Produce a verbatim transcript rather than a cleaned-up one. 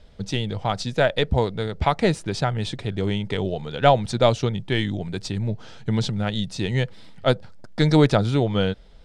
建议的话，其实在 Apple 那个 Podcast 的下面是可以留言给我们的，让我们知道说你对于我们的节目有没有什么样的意见。因为呃，跟各位讲，就是我们